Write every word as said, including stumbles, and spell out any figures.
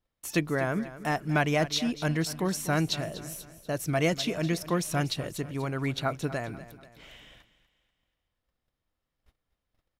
Instagram at mariachi underscore Sanchez. That's mariachi underscore Sanchez if you want to reach out to them.